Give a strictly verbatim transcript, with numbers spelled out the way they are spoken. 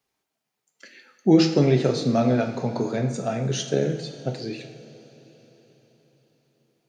Ursprünglich aus Mangel an Konkurrenz eingestellt, hatte sich